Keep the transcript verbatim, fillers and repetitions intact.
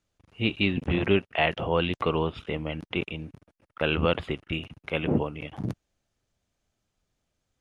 He is buried at Holy Cross Cemetery in Culver City, California.